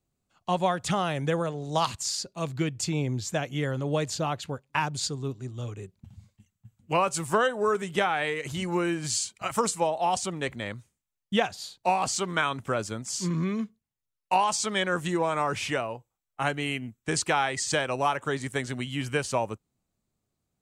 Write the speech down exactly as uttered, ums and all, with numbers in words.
of our time. There were lots of good teams that year, and the White Sox were absolutely loaded. Well, it's a very worthy guy. He was, uh, first of all, awesome nickname. Yes. Awesome mound presence. Mm-hmm. Awesome interview on our show. I mean, this guy said a lot of crazy things, and we use this all the time.